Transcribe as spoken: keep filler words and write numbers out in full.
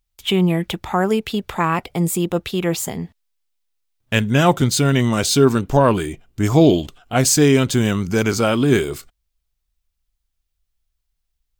Junior to Parley P. Pratt and Ziba Peterson. And now concerning my servant Parley, behold, I say unto him that as I live,